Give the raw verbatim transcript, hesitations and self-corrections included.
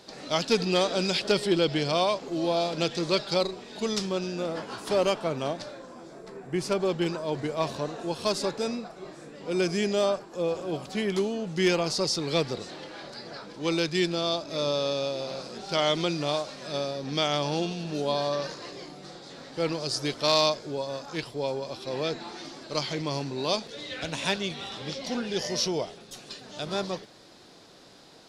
اعتدنا أن نحتفل بها ونتذكر كل من فارقنا بسبب أو بآخر، وخاصة الذين اغتيلوا برصاص الغدر والذين تعاملنا معهم وكانوا أصدقاء وإخوة وأخوات رحمهم الله. أنحني بكل خشوع أمام